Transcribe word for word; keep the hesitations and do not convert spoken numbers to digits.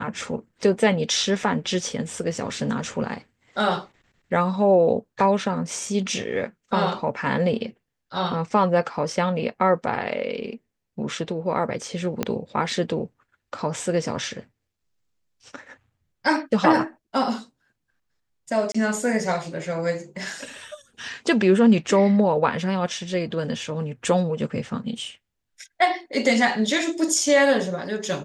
拿出，就在你吃饭之前四个小时拿出来，嗯然后包上锡纸，放嗯烤盘里，啊、嗯放在烤箱里二百五十度或二百七十五度华氏度烤四个小时啊就好了。啊啊！在我听到四个小时的时候，我会就比如说你周末晚上要吃这一顿的时候，你中午就可以放进去。哎哎，等一下，你这是不切的是吧？就整